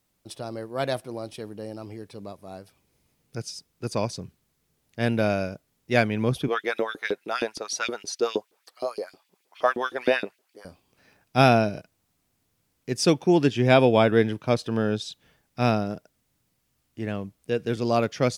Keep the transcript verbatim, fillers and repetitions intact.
Lunchtime, right after lunch every day, and I'm here till about five. That's that's awesome. And, uh, yeah, I mean, most people are getting to work at nine, so seven still. Oh, yeah. Hard-working man. Yeah. Uh, it's so cool that you have a wide range of customers. Uh, you know, that there's a lot of trust